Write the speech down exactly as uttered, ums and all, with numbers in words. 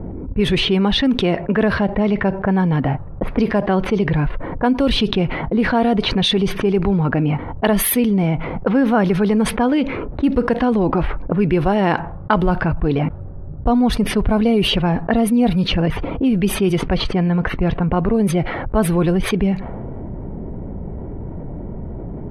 Пишущие машинки грохотали, как канонада. Стрекотал телеграф. Конторщики лихорадочно шелестели бумагами. Рассыльные вываливали на столы кипы каталогов, выбивая облака пыли. Помощница управляющего разнервничалась и в беседе с почтенным экспертом по бронзе позволила себе